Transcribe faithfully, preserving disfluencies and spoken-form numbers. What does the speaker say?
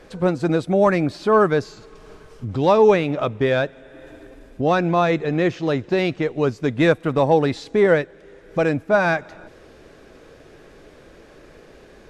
Participants in this morning's service glowing a bit, one might initially think it was the gift of the Holy Spirit, but in fact,